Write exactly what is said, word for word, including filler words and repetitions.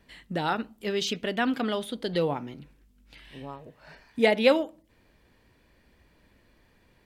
Da, și predam cam la o sută de oameni. Wow! Iar eu